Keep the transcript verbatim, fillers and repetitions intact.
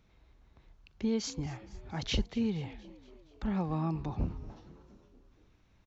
песня а четыре про ламбу